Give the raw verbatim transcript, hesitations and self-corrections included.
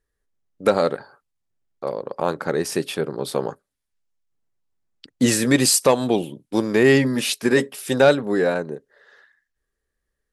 Doğru. Doğru. Ankara'yı seçiyorum o zaman. İzmir İstanbul. Bu neymiş? Direkt final bu yani.